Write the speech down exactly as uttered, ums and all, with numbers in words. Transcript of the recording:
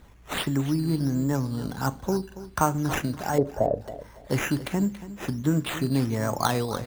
xelwiyen-nniḍen n Apple qqaren-asent iPad, acu kan teddunt s unagiraw iOS.